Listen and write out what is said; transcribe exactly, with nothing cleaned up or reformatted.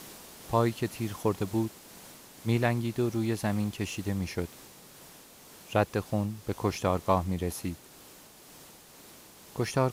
پایی که تیر خورده بود میلنگید و روی زمین کشیده میشد. رد خون به کشتارگاه می رسید. کشتارگاه